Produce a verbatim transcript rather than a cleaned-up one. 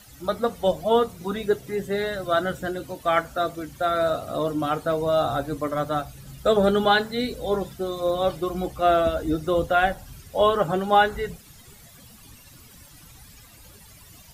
मतलब बहुत बुरी गति से वानर सैनिक को काटता पीटता और मारता हुआ आगे बढ़ रहा था। तब हनुमान जी और उस और दुर्मुख का युद्ध होता है और हनुमान जी